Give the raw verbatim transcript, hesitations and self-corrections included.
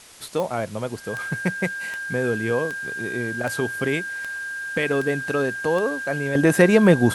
gustó, a ver, no me gustó, me dolió, eh, la sufrí, pero dentro de todo, al nivel de serie me gustó.